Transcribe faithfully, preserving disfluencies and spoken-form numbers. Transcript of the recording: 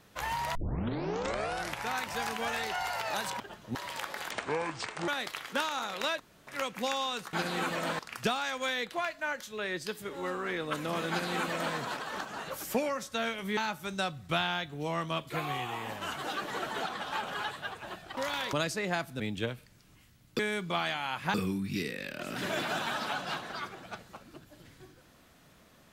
Thanks, everybody. That's, That's right. Now, let your applause die away quite naturally, as if it were real and not in any way forced out of you half in the bag warm-up comedian. Right. When I say half in the mean, Jeff, you by a half. Oh, yeah.